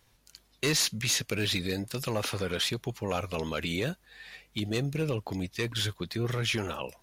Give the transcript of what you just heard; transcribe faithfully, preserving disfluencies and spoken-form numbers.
És vicepresidenta de la Federació Popular d'Almeria i membre del Comitè Executiu Regional.